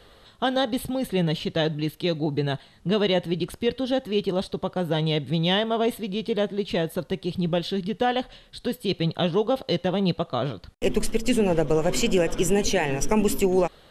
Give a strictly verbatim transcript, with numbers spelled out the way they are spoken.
Она бессмысленна, считают близкие Губина. Говорят, ведь эксперт уже ответила, что показания обвиняемого и свидетеля отличаются в таких небольших деталях, что степень ожогов этого не покажет. Эту экспертизу надо было вообще делать изначально, с комбустиола.